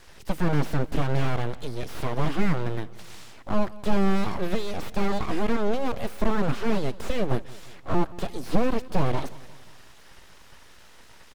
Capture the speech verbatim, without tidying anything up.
så får ni som premiären i Söderhamn. Och eh, vi ska höra mer från Haiku och Jerker.